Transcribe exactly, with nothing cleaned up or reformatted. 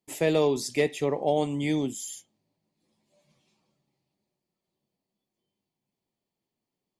fellows get your own news.